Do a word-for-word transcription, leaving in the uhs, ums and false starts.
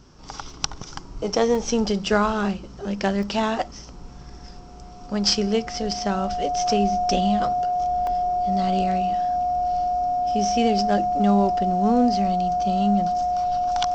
It doesn't seem to dry like other cats. When she licks herself, it stays damp in that area. You see there's like no open wounds or anything, and